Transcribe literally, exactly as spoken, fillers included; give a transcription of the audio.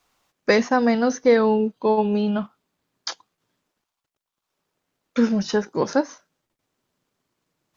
Pesa menos que un comino. Pues muchas cosas.